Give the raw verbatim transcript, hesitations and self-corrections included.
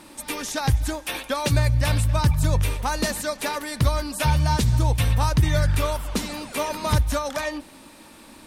Two shot two, don't make them spot two. Unless you carry guns a lot too. A beer tough thing come at you when